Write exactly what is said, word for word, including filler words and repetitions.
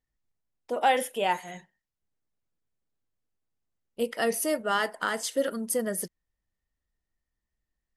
तो अर्ज क्या है? एक अरसे बाद आज फिर उनसे नजर।